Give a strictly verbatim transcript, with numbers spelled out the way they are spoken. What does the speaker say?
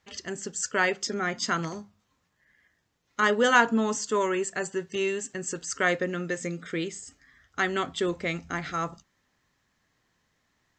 and subscribe to my channel. I will add more stories as the views and subscriber numbers increase. I'm not joking, I have